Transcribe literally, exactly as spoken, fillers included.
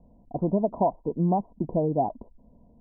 At whatever cost, it must be carried out.